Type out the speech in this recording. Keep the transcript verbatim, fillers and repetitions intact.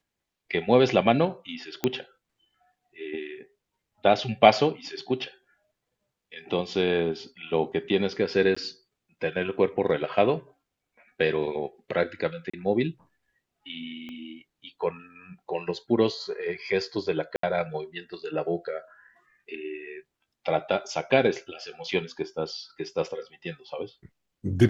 que mueves la mano y se escucha. Eh, das un paso y se escucha. Entonces, lo que tienes que hacer es tener el cuerpo relajado, pero prácticamente inmóvil y, y con, con los puros eh, gestos de la cara, movimientos de la boca, eh, trata, sacar es- las emociones que estás, que estás transmitiendo, ¿sabes? De